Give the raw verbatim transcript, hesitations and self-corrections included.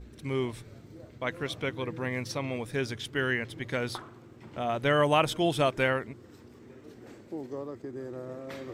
Move by Chris Pickle to bring in someone with his experience, because uh, there are a lot of schools out there.